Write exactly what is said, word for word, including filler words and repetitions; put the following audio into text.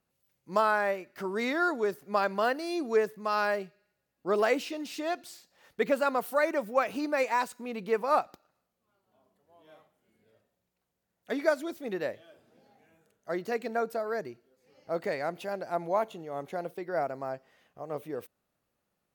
my career, with my money, with my relationships, because I'm afraid of what He may ask me to give up. Are you guys with me today? Are you taking notes already? Okay, I'm trying to, I'm watching you. I'm trying to figure out, am I, I don't know if you're